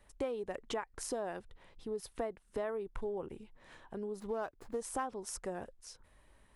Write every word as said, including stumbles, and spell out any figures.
day that Jack served he was fed very poorly, and was worked to the saddle-skirts.